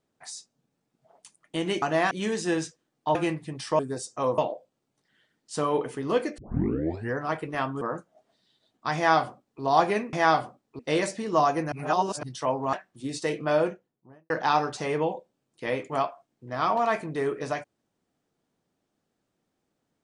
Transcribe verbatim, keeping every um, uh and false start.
And it uses a login control to this overall. So if we look at here, and I can now move over, I have login, I have A S P login, then all this control run, view state mode, render outer table. Okay, well, now what I can do is I